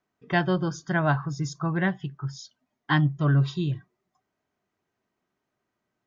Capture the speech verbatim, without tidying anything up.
publicado dos trabajos discográficos, antología.